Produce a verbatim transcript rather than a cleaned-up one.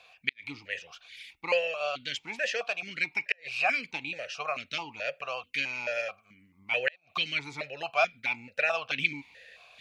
bé, d'aquí uns mesos. Però eh, després d'això tenim un repte que ja en tenim a sobre la taula, però que veurem com es desenvolupa. D'entrada ho tenim